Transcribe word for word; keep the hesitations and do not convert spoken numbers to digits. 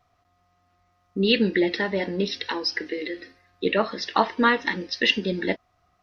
Nebenblätter werden nicht ausgebildet, jedoch ist oftmals eine zwischen den Blättern